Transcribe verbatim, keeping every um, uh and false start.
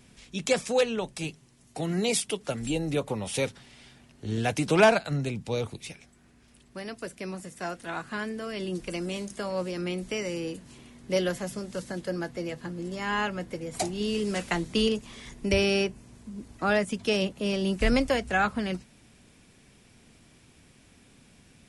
¿Y qué fue lo que con esto también dio a conocer la titular del Poder Judicial? Bueno, pues que hemos estado trabajando el incremento, obviamente, de, de los asuntos tanto en materia familiar, materia civil, mercantil, de ahora sí que el incremento de trabajo en el